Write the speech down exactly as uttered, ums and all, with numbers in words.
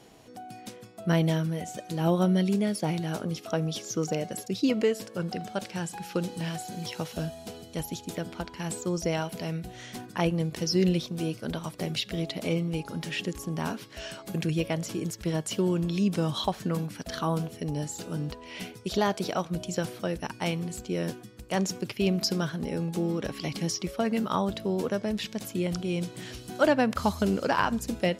Mein Name ist Laura Marlina Seiler und ich freue mich so sehr, dass du hier bist und den Podcast gefunden hast. Und ich hoffe, dass sich dieser Podcast so sehr auf deinem eigenen persönlichen Weg und auch auf deinem spirituellen Weg unterstützen darf und du hier ganz viel Inspiration, Liebe, Hoffnung, Vertrauen findest. Und ich lade dich auch mit dieser Folge ein, es dir ganz bequem zu machen irgendwo, oder vielleicht hörst du die Folge im Auto oder beim Spazierengehen oder beim Kochen oder abends im Bett,